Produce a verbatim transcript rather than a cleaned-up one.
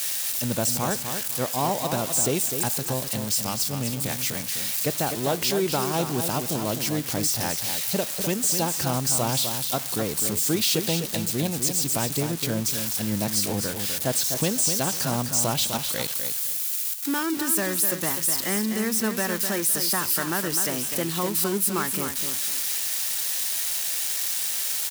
And the best part? They're all about safe, ethical, and responsible manufacturing. Get that luxury vibe without the luxury price tag. Hit up quince.com slash upgrade for free shipping and three hundred sixty-five day returns on your next order. That's quince.com slash upgrade. Mom deserves the best, and there's no better place to shop for Mother's Day than Whole Foods Market.